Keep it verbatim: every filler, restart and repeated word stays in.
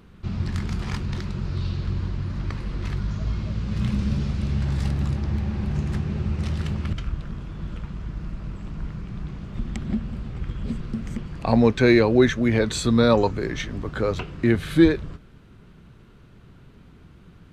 I'm gonna tell you, I wish we had some elevision, because if it